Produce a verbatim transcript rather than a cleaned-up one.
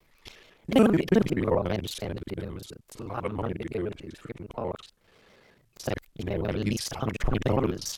I understand that there was a lot of money to get rid of these freaking clocks. It's like, you know, at least one hundred twenty dollars